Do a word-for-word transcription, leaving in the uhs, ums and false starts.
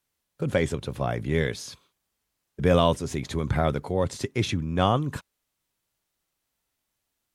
could face up to five years. The bill also seeks to empower the courts to issue non